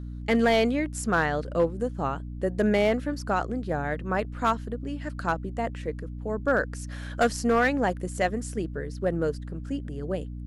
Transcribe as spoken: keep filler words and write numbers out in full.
And Lanyard smiled over the thought that the man from Scotland Yard might profitably have copied that trick of poor Burke's, of snoring like the Seven Sleepers when most completely awake.